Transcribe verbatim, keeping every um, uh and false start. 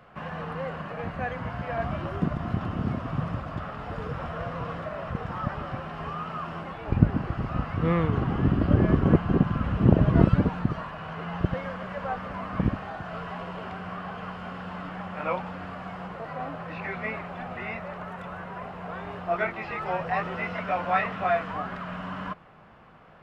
सारी मिट्टी आ गई। हम्म हेलो, एक्सक्यूज मी प्लीज, अगर किसी को एस डी सी का वाइल्ड फायर